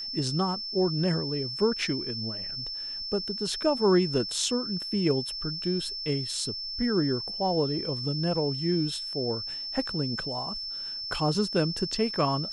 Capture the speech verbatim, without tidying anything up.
is not ordinarily a virtue in land, but the discovery that certain fields produce a superior quality of the nettle used for heckling cloth causes them to take on